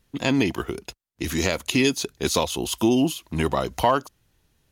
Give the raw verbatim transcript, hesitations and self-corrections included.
and neighborhood. If you have kids, it's also schools, nearby parks,